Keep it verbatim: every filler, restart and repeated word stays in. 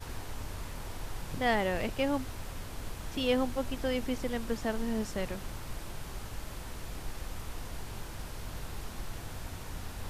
Claro, es que es un, sí, es un poquito difícil empezar desde cero.